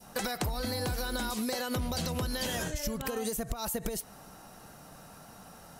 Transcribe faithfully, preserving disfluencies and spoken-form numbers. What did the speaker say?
call नहीं लगाना अब मेरा नंबर तो वन है, शूट करूँ जैसे पास है पे